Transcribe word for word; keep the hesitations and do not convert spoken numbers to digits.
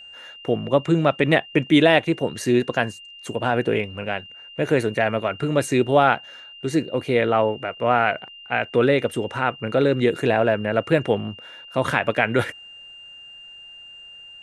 ผมก็เพิ่งมาเป็นเนี่ยเป็นปีแรกที่ผมซื้อประกันสุขภาพให้ตัวเองเหมือนกันไม่เคยสนใจมาก่อนเพิ่งมาซื้อเพราะว่ารู้สึกโอเคเราแบบว่าอ่าตัวเลขกับสุขภาพมันก็เริ่มเยอะขึ้นแล้วอะไรแบบนี้แล้วเพื่อนผมเขาขายประกันด้วย